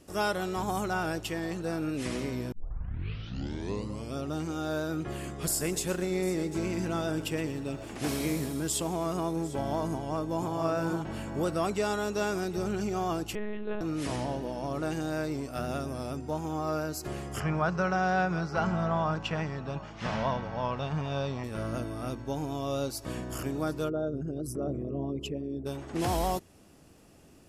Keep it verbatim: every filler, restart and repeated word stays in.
حسين شريقي راكيدا مسوى بابا وذا جرد دنيا كيدا نوالي أباس خلوة درم زهرا كيدا نوالي أباس خلوة درم زهرا كيدا